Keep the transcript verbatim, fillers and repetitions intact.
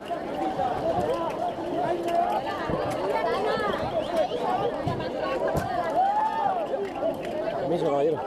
Permiso, caballero.